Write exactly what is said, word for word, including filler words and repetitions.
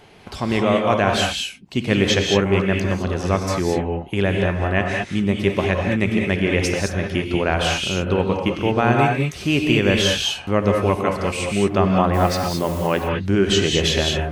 Ha még az adás kikerülésekor még nem tudom, hogy ez az akció életben van-e, mindenképp, a het, mindenképp megéri ezt a hetvenkét órás dolgot kipróbálni. hét éves World of Warcraftos múltammal én azt mondom, hogy bőségesen